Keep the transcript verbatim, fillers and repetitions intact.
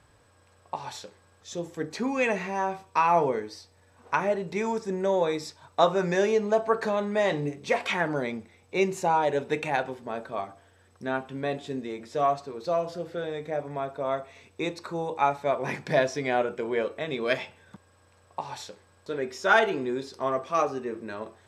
Awesome. So for two and a half hours, I had to deal with the noise of a million leprechaun men jackhammering inside of the cab of my car. Not to mention the exhaust that was also filling the cab of my car. It's cool. I felt like passing out at the wheel anyway. Awesome. Some exciting news on a positive note.